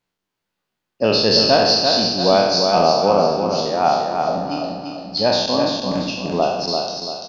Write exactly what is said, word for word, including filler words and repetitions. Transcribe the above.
Els estats situats a la vora de l'oceà Atlàntic ja són menys poblats.